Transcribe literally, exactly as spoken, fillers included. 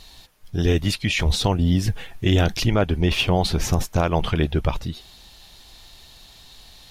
Les discussions s'enlisent et un climat de méfiance s'installe entre les deux parties.